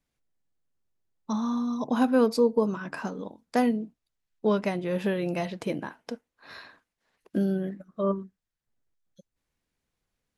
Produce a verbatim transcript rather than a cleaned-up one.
哦，我还没有做过马卡龙，但是我感觉是应该是挺难的。嗯，然后